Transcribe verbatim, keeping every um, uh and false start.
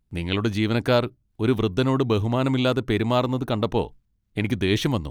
നിങ്ങളുടെ ജീവനക്കാർ ഒരു വൃദ്ധനോട് ബഹുമാനമില്ലാതെ പെരുമാറുന്നത് കണ്ടപ്പോ എനിക്ക് ദേഷ്യം വന്നു.